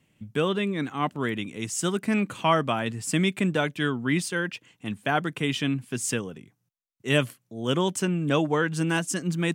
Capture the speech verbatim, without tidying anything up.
building and operating a silicon carbide semiconductor research and fabrication facility. If little to no words in that sentence made